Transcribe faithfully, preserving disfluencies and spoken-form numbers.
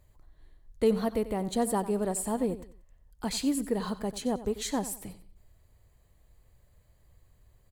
तेव्हा ते त्यांच्या जागेवर असावेत अशीच ग्राहकाची अपेक्षा असते.